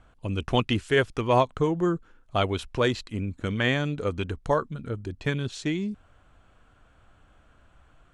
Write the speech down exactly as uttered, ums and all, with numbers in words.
On the twenty-fifth of October, I was placed in command of the Department of the Tennessee,